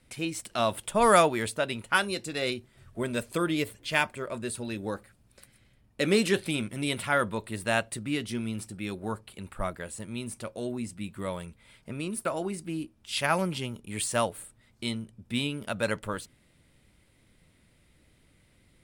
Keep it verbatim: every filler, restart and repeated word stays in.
Taste of Torah. We are studying Tanya today. We're in the thirtieth chapter of this holy work. A major theme in the entire book is that to be a Jew means to be a work in progress. It means to always be growing. It means to always be challenging yourself in being a better person.